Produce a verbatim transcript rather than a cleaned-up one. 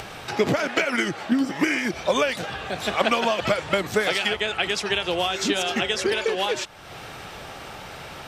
Because Pat Beverly used to be a Laker. I'm no longer Pat Beverly fan. I guess, I guess, I guess we're gonna have to watch. Uh, I guess we're gonna have to watch.